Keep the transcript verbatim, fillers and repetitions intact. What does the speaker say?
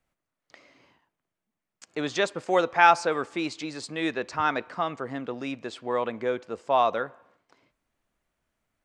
It was just before the Passover feast. Jesus knew the time had come for him to leave this world and go to the Father.